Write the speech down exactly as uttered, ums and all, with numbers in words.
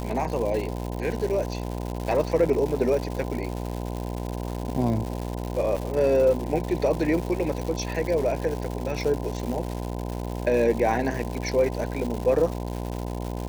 مناعة طبيعية غير دلوقتي. تعالى اتفرج الام دلوقتي بتاكل ايه. اه ف- آه، ممكن تقضي اليوم كله ما تاكلش حاجة، ولو اكلت تاكل لها شوية بقسماط. آه، جعانة هتجيب شوية اكل من بره.